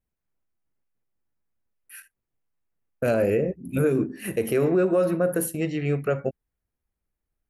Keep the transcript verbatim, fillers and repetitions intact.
Ah, é? Eu- é que eu, eu gosto de uma tacinha de vinho para